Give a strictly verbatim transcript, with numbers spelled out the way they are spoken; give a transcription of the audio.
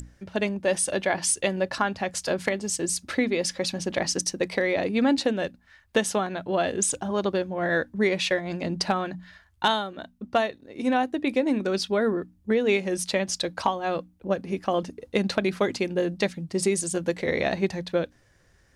Putting this address in the context of Francis's previous Christmas addresses to the Curia, you mentioned that this one was a little bit more reassuring in tone. Um, but, you know, at the beginning, those were really his chance to call out what he called in twenty fourteen the different diseases of the Curia. He talked about